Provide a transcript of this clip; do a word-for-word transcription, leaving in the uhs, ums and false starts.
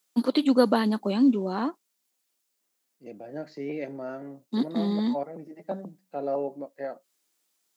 Bawang putih juga banyak kok yang jual. Ya banyak sih emang, cuman orang Mhm. orang di sini kan kalau me kayak